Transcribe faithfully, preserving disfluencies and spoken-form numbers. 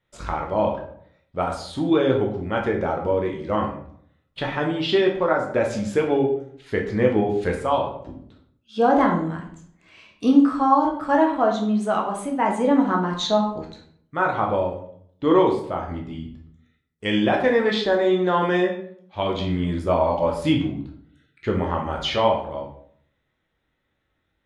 خروار و سوء حکومت دربار ایران که همیشه پر از دسیسه و فتنه و فساد بود. یادم اومد. این کار کار حاج میرزا آقاسی وزیر محمدشاه بود. مرحبا، درست فهمیدید. علت نوشتن این نامه حاجی میرزا آقاسی بود که محمدشاه را